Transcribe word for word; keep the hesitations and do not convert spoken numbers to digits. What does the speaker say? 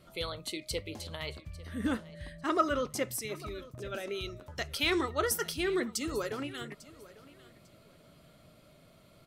feeling too tippy tonight. I'm a little tipsy, if you know what I mean. That camera, what does the camera do? I don't even understand.